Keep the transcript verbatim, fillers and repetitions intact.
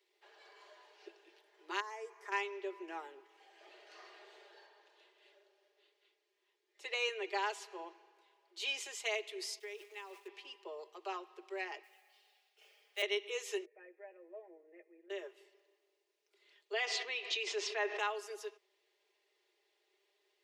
My kind of nun. Today in the gospel, Jesus had to straighten out the people about the bread, that it isn't by bread alone that we live. Last week, Jesus fed thousands of